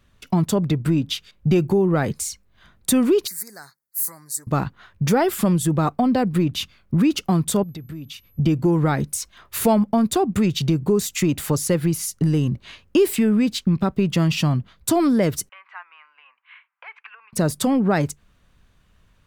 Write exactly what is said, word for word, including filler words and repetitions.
on top the bridge, they go right. To reach Villa from Zuba, drive from Zuba under bridge, reach on top the bridge, they go right. From on top bridge, they go straight for service lane. If you reach Mpape Junction, turn left, enter main lane. eight kilometers, turn right.